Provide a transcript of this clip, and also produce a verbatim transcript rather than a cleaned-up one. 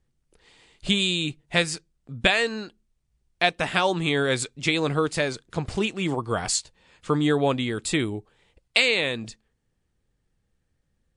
He has been at the helm here as Jalen Hurts has completely regressed from year one to year two, and